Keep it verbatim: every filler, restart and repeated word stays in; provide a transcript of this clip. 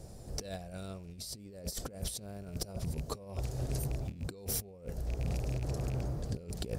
that, huh? When you see that scrap sign on top of a car, you go for it. So get